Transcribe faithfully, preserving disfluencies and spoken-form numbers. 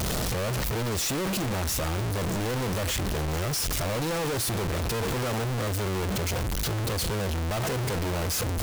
Priniesť široký masán za jedno drahší peniaz, ale oni naozaj sú dobré. To je podľa môjho názoru je to, že som to spomínal, že baterka device